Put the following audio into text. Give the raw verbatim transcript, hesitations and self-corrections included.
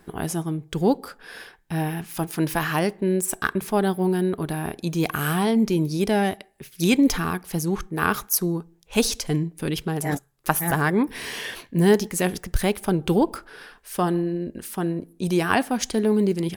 äußerem Druck, äh, von, von Verhaltensanforderungen oder Idealen, den jeder jeden Tag versucht nachzuhechten, würde ich mal ja. fast ja. sagen. Ne, die Gesellschaft ist geprägt von Druck, von, von Idealvorstellungen, die wir nicht